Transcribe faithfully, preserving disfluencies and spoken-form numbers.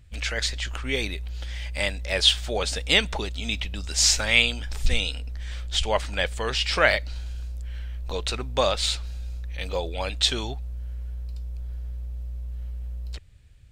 and tracks that you created. And as far as the input, you need to do the same thing. Start from that first track, go to the bus, and go one, two,